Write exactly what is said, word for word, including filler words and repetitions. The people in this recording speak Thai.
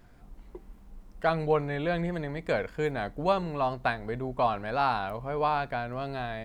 กังวลในเรื่องที่มันยังไม่เกิดขึ้นอ่ะกูว่ามึงลองแต่งไปดูก่อนไหมล่ะค่อยว่ากันว่าไง